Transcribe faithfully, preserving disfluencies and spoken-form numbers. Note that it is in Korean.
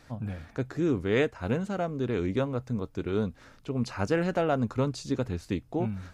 네. 그러니까 그 외에 다른 사람들의 의견 같은 것들은 조금 자제를 해달라는 그런 취지가 될 수도 있고 음.